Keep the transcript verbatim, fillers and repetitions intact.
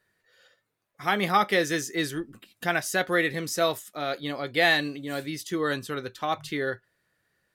Jaime Jaquez is, is kind of separated himself, uh, you know, again, you know, these two are in sort of the top tier